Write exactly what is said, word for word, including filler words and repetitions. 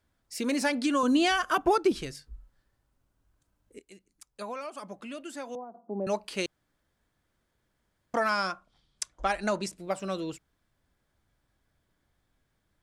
Σημαίνει σαν κοινωνία απότυχες. Εγώ λέω, αποκλείω τους εγώ, ας πούμε, οκ. Okay. Να, να πεις που πάσουν να τους